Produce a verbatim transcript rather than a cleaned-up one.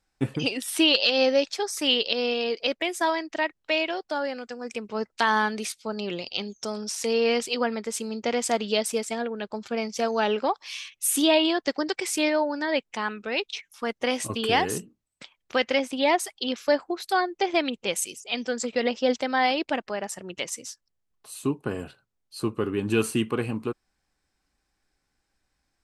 Sí, eh, de hecho sí, eh, he pensado entrar, pero todavía no tengo el tiempo tan disponible. Entonces, igualmente sí me interesaría si hacen alguna conferencia o algo. Sí he ido, te cuento que sí he ido a una de Cambridge, fue tres Ok, días. Fue tres días y fue justo antes de mi tesis. Entonces yo elegí el tema de ahí para poder hacer mi tesis. súper, súper bien. Yo sí, por ejemplo,